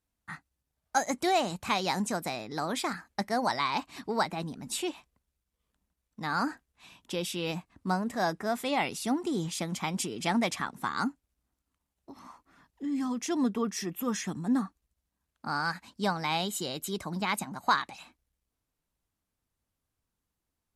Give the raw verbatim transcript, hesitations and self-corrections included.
啊，呃，对，太阳就在楼上，跟我来，我带你们去。喏，这是蒙特戈菲尔兄弟生产纸张的厂房。哦，要这么多纸做什么呢？啊，用来写鸡同鸭讲的话呗。